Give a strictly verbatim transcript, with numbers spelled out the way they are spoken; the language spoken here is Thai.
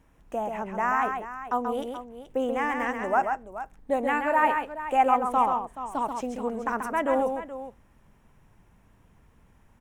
แกทำได้เอางี้ปีหน้านะหรือว่าเดือนหน้าก็ได้แกลองสอบสอบชิงทุนตามฉันมาดู